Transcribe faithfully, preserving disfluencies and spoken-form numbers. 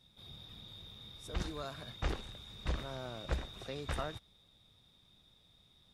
So you uh wanna play cards?